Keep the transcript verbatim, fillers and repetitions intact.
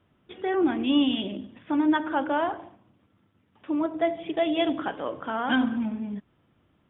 してるのに、その中が友達が言えるかどうか、うんうんうん、